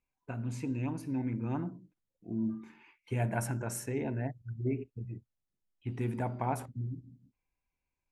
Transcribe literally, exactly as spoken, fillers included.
Tá no cinema, se não me engano, o, que é da Santa Ceia, né? Que teve da Páscoa, né?